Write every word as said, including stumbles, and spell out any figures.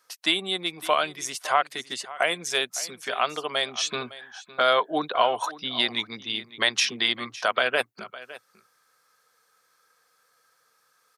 denjenigen vor allem, die sich tagtäglich einsetzen für andere Menschen äh, und auch diejenigen, die Menschenleben dabei retten.